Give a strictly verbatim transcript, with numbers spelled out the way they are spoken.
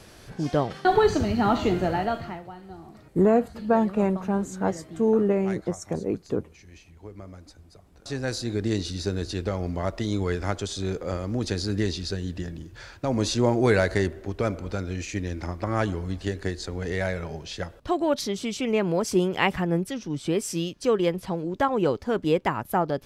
互动。那为什么你想要选择来到台湾呢？ Left bank entrance has two-lane escalator. 会慢慢成长的。现在是一个练习生的阶段，我们把它定义为它就是呃，目前是练习生 一点零。那我们希望未来可以不断不断的去训练它，当它有一天可以成为 A I 的偶像。透过持续训练模型，艾卡能自主学习，就连从无到有特别打造的